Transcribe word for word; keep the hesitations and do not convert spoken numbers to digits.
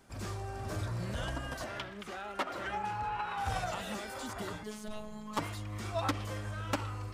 Nine times out of ten, our hearts just get dissolved.